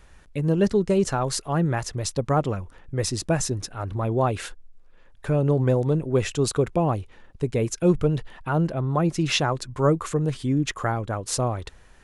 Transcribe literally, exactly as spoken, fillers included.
In the little gatehouse I met Mister Bradlow, Missus Besant, and my wife. Colonel Milman wished us goodbye, the gate opened, and a mighty shout broke from the huge crowd outside.